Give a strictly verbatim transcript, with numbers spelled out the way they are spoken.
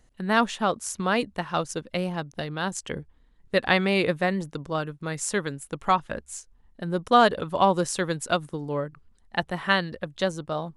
And thou shalt smite the house of Ahab thy master, that I may avenge the blood of my servants the prophets, and the blood of all the servants of the Lord, at the hand of Jezebel.